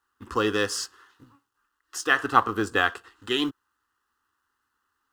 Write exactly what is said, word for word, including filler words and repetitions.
play this, stack the top of his deck, gain